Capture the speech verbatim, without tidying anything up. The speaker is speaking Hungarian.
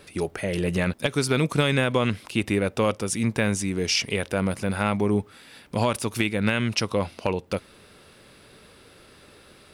jobb hely legyen. Eközben Ukrajnában két éve tart az intenzív és értelmetlen háború. A harcok vége nem, csak a halottak